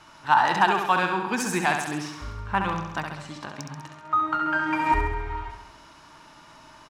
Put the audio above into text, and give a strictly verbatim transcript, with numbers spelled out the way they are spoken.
Halt, hallo Frau Devaux, grüße Sie herzlich. Hallo, danke, dass ich da bin.